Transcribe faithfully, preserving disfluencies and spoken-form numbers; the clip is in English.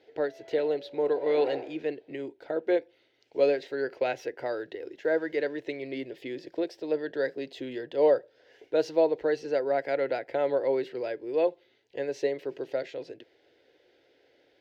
parts, the tail lamps, motor oil, and even new carpet. Whether it's for your classic car or daily driver, get everything you need in a few easy clicks delivered directly to your door. Best of all, the prices at rock auto dot com are always reliably low, and the same for professionals and